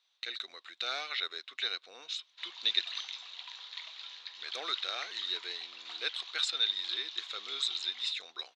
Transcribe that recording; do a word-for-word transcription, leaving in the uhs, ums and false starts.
Quelques mois plus tard, j'avais toutes les réponses, toutes négatives. Mais dans le tas, il y avait une lettre personnalisée des fameuses éditions blancs.